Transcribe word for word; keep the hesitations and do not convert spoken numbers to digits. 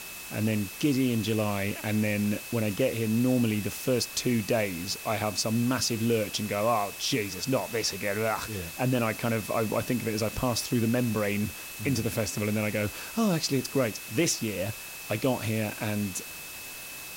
and then giddy in July, and then when I get here, normally the first two days I have some massive lurch and go, oh Jesus, not this again, yeah. And then I kind of I, I think of it as I pass through the membrane mm. into the festival, and then I go, oh actually it's great. This year I got here and